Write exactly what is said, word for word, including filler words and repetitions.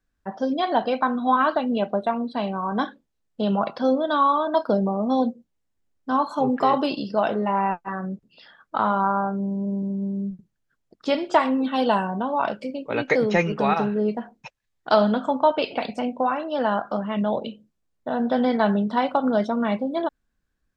À, thứ nhất là cái văn hóa doanh nghiệp ở trong Sài Gòn á, thì mọi thứ nó nó cởi mở hơn, nó không Ok. có bị gọi là ờ, chiến tranh, hay là nó gọi cái cái Gọi là cái cạnh từ tranh từ quá từ à? gì ta. Ờ nó không có bị cạnh tranh quá như là ở Hà Nội. Cho, cho nên là mình thấy con người trong này, thứ nhất